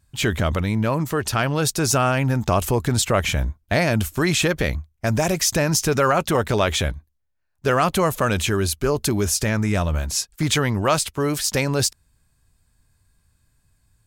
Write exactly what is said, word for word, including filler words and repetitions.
Company, known for timeless design and thoughtful construction, and free shipping, and that extends to their outdoor collection. Their outdoor furniture is built to withstand the elements, featuring rust-proof stainless